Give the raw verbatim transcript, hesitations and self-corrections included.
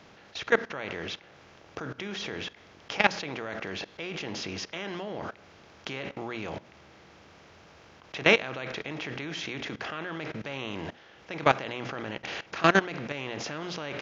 scriptwriters, producers, casting directors, agencies, and more. Get real. Today, I would like to introduce you to Connor McBain. Think about that name for a minute. Connor McBain. It sounds like